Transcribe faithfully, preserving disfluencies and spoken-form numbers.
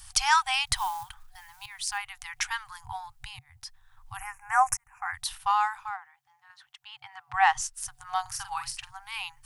The tale they told, and the mere sight of their trembling old beards, would have melted hearts far harder than those which beat in the breasts of the monks of Oyster le Main.